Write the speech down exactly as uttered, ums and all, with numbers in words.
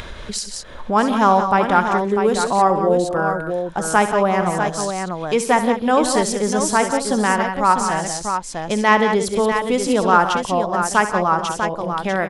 One held by Doctor Louis R. Wolberg, a psychoanalyst, is that hypnosis is a psychosomatic process in that it is both physiological and psychological in character.